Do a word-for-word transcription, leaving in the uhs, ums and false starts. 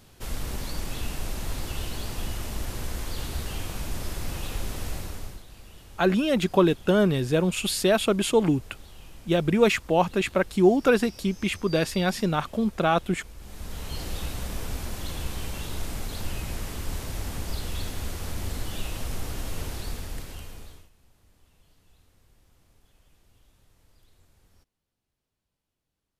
A linha de coletâneas era um sucesso absoluto e abriu as portas para que outras equipes pudessem assinar contratos.